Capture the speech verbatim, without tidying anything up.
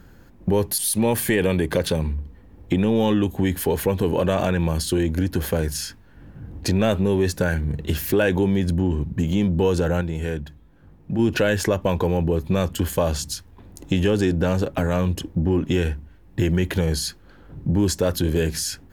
But small fear don dey catch am. E no wan look weak for front of other animals, so e gree to fight. The gnat no waste time. E fly go meet bull, begin buzz around him head. Bull try slap am comot, but gnat too fast. E just dey dance around bull ear, dey make noise. Bull start to vex.